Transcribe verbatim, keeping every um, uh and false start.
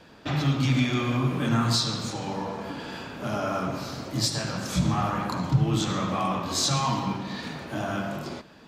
To give you an answer for, uh, instead of Mari composer about the song, uh,